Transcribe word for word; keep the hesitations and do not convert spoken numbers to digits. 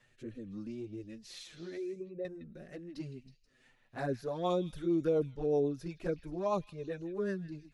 to him leaning and straining and bending, as on through their bowls he kept walking and wending,